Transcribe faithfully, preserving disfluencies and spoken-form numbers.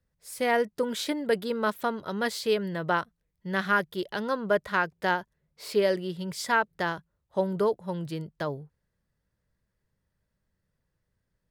ꯁꯦꯜ ꯇꯨꯡꯁꯤꯟꯕꯒꯤ ꯃꯐꯝ ꯑꯃ ꯁꯦꯝꯅꯕ ꯅꯍꯥꯛꯀꯤ ꯑꯉꯝꯕ ꯊꯥꯛꯇ ꯁꯦꯜꯒꯤ ꯍꯤꯡꯁꯥꯞꯇ ꯍꯣꯡꯗꯣꯛ ꯍꯣꯡꯖꯤꯟ ꯇꯧ꯫